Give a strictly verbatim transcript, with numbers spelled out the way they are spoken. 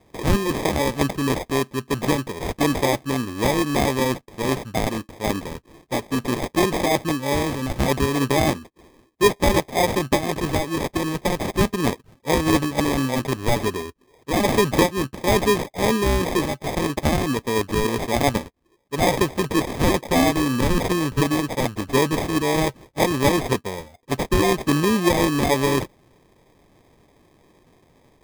Ten was however finished work with the gentle, skin-softening, low-malware close body cleanser that features skin-softening oils and a hydrating blend. This product also balances out your skin without stripping it or leaving any unwanted residue. It also gently cleanses and nourishes at the same time with a luxurious lather. It also features high-quality, nourishing ingredients like jojoba seed oil and rosehip oil. Experience the new way Melrose